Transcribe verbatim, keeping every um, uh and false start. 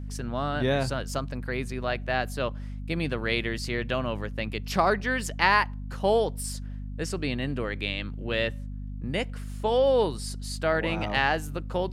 six and one, yeah. or something crazy like that. So give me the Raiders here. Don't overthink it. Chargers at Colts. This will be an indoor game with Nick Foles starting wow. as the Colts